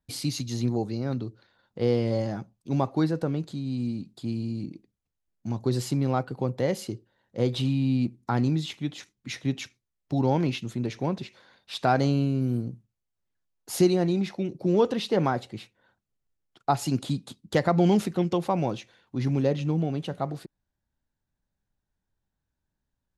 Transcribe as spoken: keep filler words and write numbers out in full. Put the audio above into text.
si se desenvolvendo. É, uma coisa também que, que uma coisa similar que acontece é de animes escritos, escritos por homens, no fim das contas, estarem serem animes com, com outras temáticas, assim, que, que, que acabam não ficando tão famosos. Os de mulheres normalmente acabam